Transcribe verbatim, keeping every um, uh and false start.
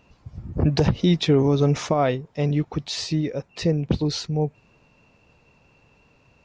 The heater was on five and you could see a thin blue smoke.